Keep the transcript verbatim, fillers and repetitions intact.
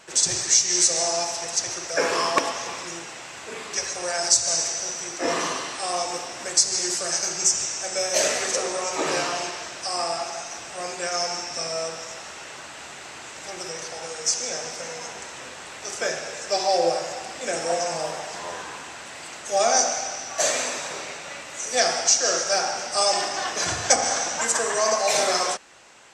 You take your shoes off, you take your belt off, you get harassed by a couple of people, um, make some new friends, and then you have to run down, uh, run down the, what do they call it? You know, the thing, the thing, the hallway, you know, the long hallway. What? Yeah, sure, that. Um, you have to run all around.